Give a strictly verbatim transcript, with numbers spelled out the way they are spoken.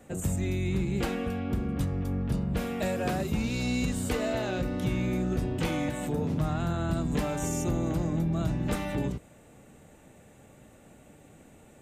Assim, era isso e aquilo que formava a soma.